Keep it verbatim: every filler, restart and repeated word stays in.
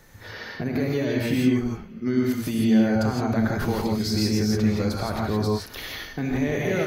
And again, yeah, if you move the uh, timeline back and forth, you can see it's emitting those particles. And here, here